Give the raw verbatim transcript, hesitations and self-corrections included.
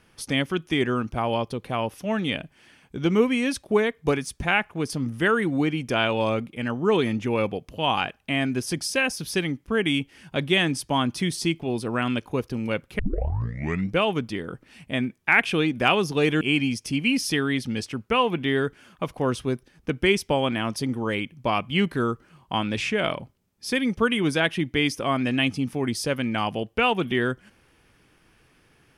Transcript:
Stanford Theater in Palo Alto, California. The movie is quick, but it's packed with some very witty dialogue and a really enjoyable plot. And the success of Sitting Pretty, again, spawned two sequels around the Clifton Webb character, Belvedere. And actually, that was later eighties T V series Mister Belvedere, of course, with the baseball announcing great Bob Uecker on the show. Sitting Pretty was actually based on the nineteen forty-seven novel Belvedere,